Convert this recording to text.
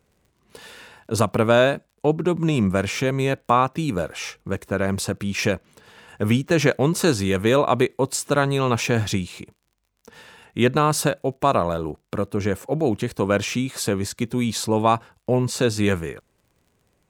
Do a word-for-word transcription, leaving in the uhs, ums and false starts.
Za prvé, obdobným veršem je pátý verš, ve kterém se píše: Víte, že on se zjevil, aby odstranil naše hříchy. Jedná se o paralelu, protože v obou těchto verších se vyskytují slova on se zjevil.